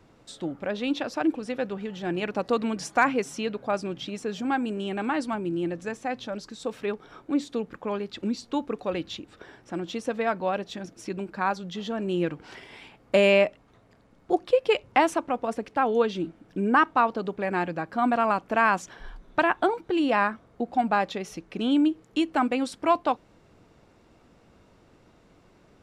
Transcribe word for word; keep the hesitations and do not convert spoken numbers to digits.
Estupro. A gente, a senhora inclusive é do Rio de Janeiro, está todo mundo estarrecido com as notícias de uma menina, mais uma menina, dezessete anos, que sofreu um estupro coletivo. Um estupro coletivo. Essa notícia veio agora, tinha sido um caso de janeiro. É, o que, que essa proposta que está hoje na pauta do plenário da Câmara, ela traz para ampliar o combate a esse crime e também os protocolos